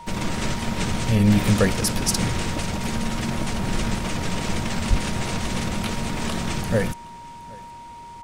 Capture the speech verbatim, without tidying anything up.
And you can break this piston. Alright.